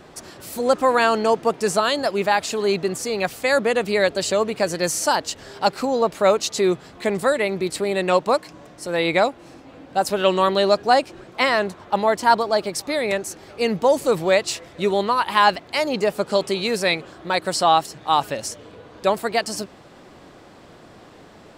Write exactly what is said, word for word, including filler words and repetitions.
flip around notebook design that we've actually been seeing a fair bit of here at the show because it is such a cool approach to converting between a notebook. So there you go. That's what it'll normally look like, and a more tablet-like experience, in both of which you will not have any difficulty using Microsoft Office. Don't forget to subscribe.